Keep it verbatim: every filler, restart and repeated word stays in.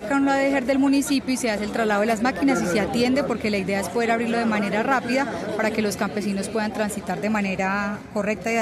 No va a dejar del municipio y se hace el traslado de las máquinas y se atiende porque la idea es poder abrirlo de manera rápida para que los campesinos puedan transitar de manera correcta y